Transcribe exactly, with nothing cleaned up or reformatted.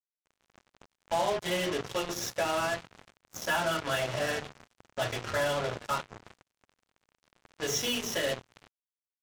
All day the close sky sat on my head like a crown of cotton. The sea said,